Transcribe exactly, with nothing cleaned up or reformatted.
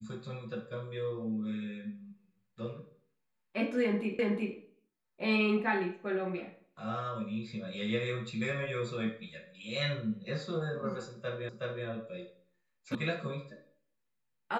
¿Fuiste a un intercambio eh, dónde? Estudiantil, estudiantil, en Cali, Colombia. Ah, buenísima. Y ahí había un chileno y yo soy pilla. Bien, eso es representar bien al país. ¿Sabes qué las comiste?